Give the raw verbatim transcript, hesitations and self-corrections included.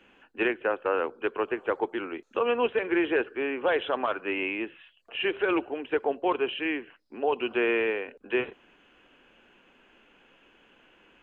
direcția asta de protecție a copilului. Dom'le, nu se îngrijesc, vai și amar de ei. Și felul cum se comportă și modul de... de